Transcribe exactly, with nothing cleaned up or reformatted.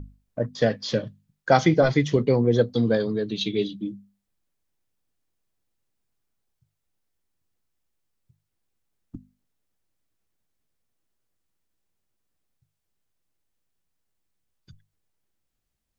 अच्छा अच्छा। काफी काफी छोटे होंगे जब तुम गए होंगे ऋषिकेश भी।